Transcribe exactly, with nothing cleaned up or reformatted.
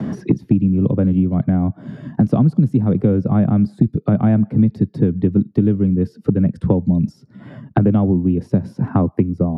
it's feeding me a lot of energy right now. And so I'm just going to see how it goes. I, I'm super, I, I am committed to de- delivering this for the next twelve months, and then I will reassess how things are.